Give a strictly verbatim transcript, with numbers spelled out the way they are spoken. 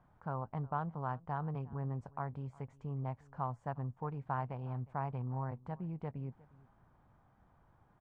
Ko and Bonvalot dominate women's R D sixteen. Next call seven forty-five a m Friday. More at w w w